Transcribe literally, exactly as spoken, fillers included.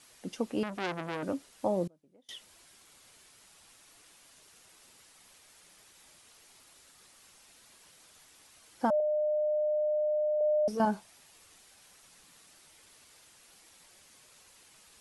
Çok iyi diyebiliyorum. O olabilir. Tamam. Güzel.